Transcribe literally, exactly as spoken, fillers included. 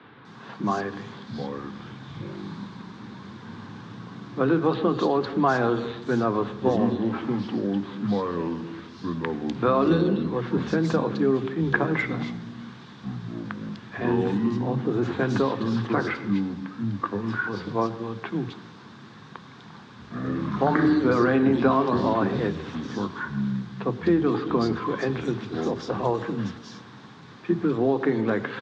Smiley. Born. Well, it was not all smiles when I was born. It was not all smiles when I was Berlin born. was the center of European culture. And also the center of destruction. It was World War Two. Bombs were raining down on our heads. Torpedoes going through entrances of the houses. People walking like